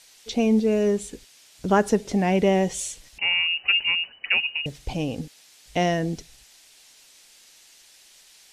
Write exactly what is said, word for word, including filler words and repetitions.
changes, lots of tinnitus, of pain. And